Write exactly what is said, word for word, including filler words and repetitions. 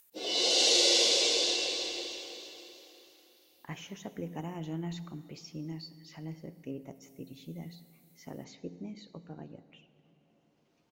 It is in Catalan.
Això s'aplicarà a zones com piscines, sales d'activitats dirigides, sales fitness o pavellons.